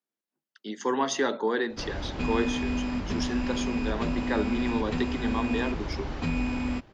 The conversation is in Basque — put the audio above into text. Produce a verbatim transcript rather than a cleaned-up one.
Informazioa koherentziaz, kohesioz, zuzentasun gramatikal minimo batekin eman behar duzu.